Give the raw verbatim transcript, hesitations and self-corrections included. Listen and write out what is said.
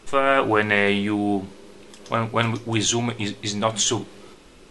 when uh, you when when we zoom is, is not so